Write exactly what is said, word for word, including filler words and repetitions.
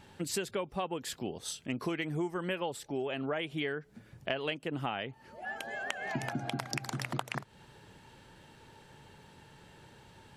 Francisco Public Schools, including Hoover Middle School and right here at Lincoln High.